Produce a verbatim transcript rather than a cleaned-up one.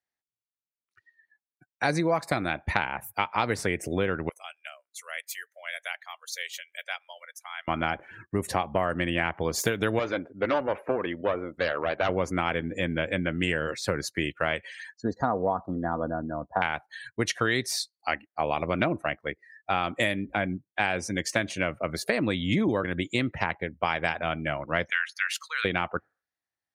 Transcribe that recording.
As he walks down that path, obviously it's littered with unknowns, right? To your point, at that conversation, at that moment in time on that rooftop bar in Minneapolis, there, there wasn't, the normal forty wasn't there, right? That was not in, in the in the mirror, so to speak, right? So he's kind of walking down that unknown path, which creates a, a lot of unknown, frankly. Um, and and as an extension of, of his family, you are going to be impacted by that unknown, right? There's there's clearly an opportunity